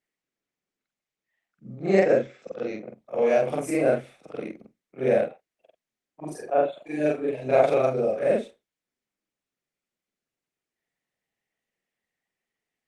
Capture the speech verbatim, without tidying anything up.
مِيّة ألف تقريبًا أو يعني خمسين ألف تقريبًا ريال. خمسين ألف يعني عشرة آلاف دولار إيش؟